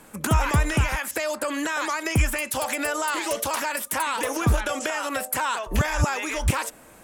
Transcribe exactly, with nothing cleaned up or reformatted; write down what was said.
Blood, my nigga have to stay with them nine. My niggas ain't talking a lot. He gon' talk out his top. Then we put them bands on his top. Red light, we gon' catch.